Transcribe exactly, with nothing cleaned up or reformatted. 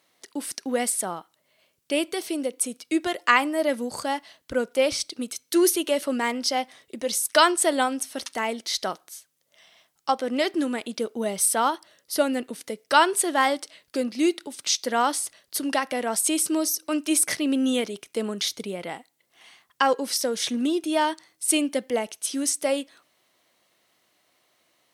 auf die U S A. Dort finden seit über einer Woche Proteste mit Tausenden von Menschen über das ganze Land verteilt statt. Aber nicht nur in den U S A, sondern auf der ganzen Welt gehen Leute auf die Strasse, um gegen Rassismus und Diskriminierung zu demonstrieren. Auch auf Social Media sind der Black Tuesday